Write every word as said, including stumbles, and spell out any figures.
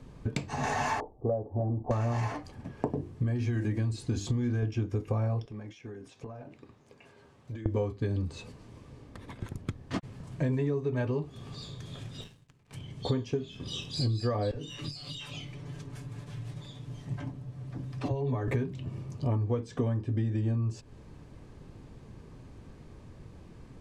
flat hand file. Measure it against the smooth edge of the file to make sure it's flat. Do both ends. Anneal the metal, quench it and dry it. Hallmark it on what's going to be the ends.